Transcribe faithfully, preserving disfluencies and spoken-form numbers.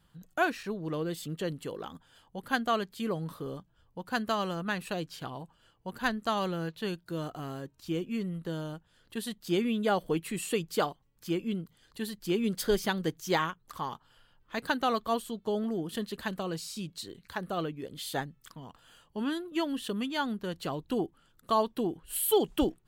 二十五楼的行政酒廊，我看到了基隆河，我看到了麦帅桥，我看到了这个呃捷运的，就是捷运要回去睡觉，捷运就是捷运车厢的家，哈，还看到了高速公路，甚至看到了汐止，看到了远山，哦，我们用什么样的角度、高度、速度